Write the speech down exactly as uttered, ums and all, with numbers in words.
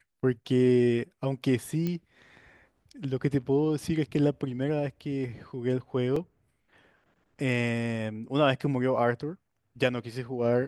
Porque aunque sí, lo que te puedo decir es que la primera vez que jugué el juego, em, una vez que murió Arthur, ya no quise jugar